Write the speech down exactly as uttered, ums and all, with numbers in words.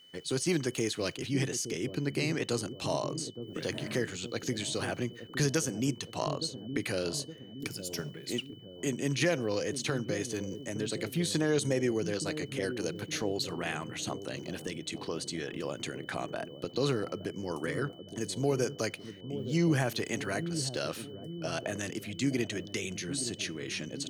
Right, so it's even the case where, like, if you hit escape in the game, it doesn't pause. It, like, your characters, like, things are still happening because it doesn't need to pause because because it's turn-based. It, in in general, it's turn-based, and and there's like a few scenarios maybe where there's like a character that patrols around or something, and if they get too close to you, you'll enter into combat. But those are a bit more rare. And it's more that like you have to interact with stuff, uh, and then if you do get into a dangerous situation, it's a